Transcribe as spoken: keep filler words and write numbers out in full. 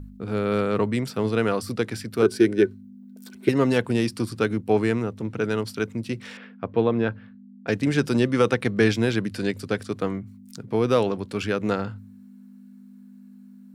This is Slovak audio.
robím, samozrejme, ale sú také situácie, kde keď mám nejakú neistotu, tak ju poviem na tom predajnom stretnutí a podľa mňa aj tým, že to nebýva také bežné, že by to niekto takto tam povedal, lebo to žiadna